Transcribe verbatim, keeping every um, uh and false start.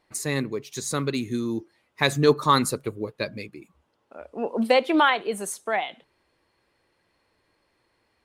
sandwich to somebody who has no concept of what that may be? Uh, Vegemite is a spread.